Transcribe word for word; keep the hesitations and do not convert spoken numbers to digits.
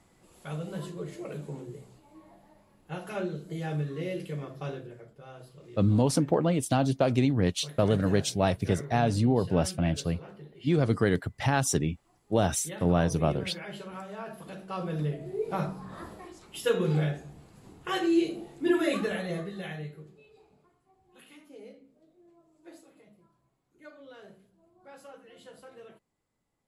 بعض الناس يقول شو عليكم الليل؟ But most importantly, it's not just about getting rich, it's about living a rich life, because as you are blessed financially, you have a greater capacity to bless the lives of others.